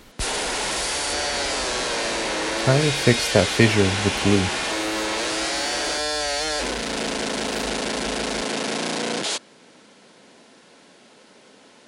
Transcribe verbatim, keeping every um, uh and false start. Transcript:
Try to fix that fissure with glue.